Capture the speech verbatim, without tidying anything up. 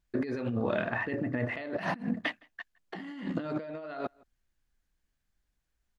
جزم وحالتنا كانت حاله. لما كنا نقعد على